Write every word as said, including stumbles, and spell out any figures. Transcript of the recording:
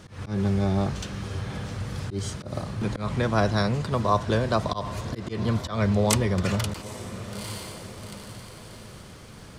nâng được ngọc nếp vài tháng nó bọp lớn đập ọp thì tiền nhâm cho ngày muốn này cầm bên đó